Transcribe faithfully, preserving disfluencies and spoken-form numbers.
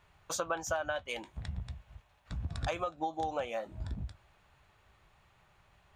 sa bansa natin ay magbubunga yan.